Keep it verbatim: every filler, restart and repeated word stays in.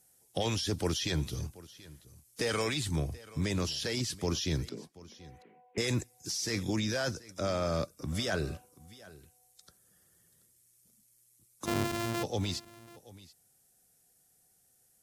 once por ciento. Terrorismo, menos seis por ciento. En seguridad uh, vial, homicidio.